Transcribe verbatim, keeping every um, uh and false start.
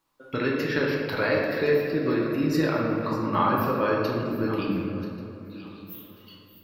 Britischer Streitkräfte wurde diese an die Kommunalverwaltung übergeben.